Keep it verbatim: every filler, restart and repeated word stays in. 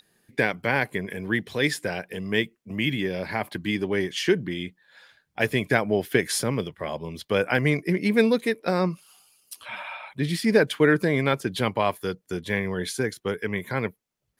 that back and, and replace that and make media have to be the way it should be, I think that will fix some of the problems. But I mean, even look at, um, did you see that Twitter thing? And not to jump off the, the January sixth, but I mean, kind of